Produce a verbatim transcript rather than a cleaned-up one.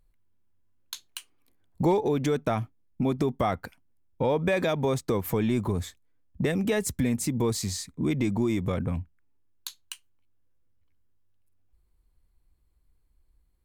Go Ojota Motor Park or Berger bus stop for Lagos. Dem get plenty buses wey dey go Ibadan.